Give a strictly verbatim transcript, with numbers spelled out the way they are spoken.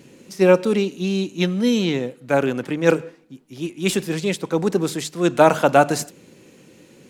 В литературе и иные дары. Например, есть утверждение, что как будто бы существует дар ходатайства.